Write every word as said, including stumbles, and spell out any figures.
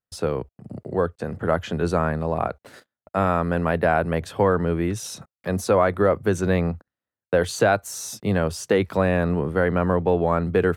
so worked in production design a lot. Um, and my dad makes horror movies. And so I grew up visiting their sets, you know, Stakeland, a very memorable one, Bitter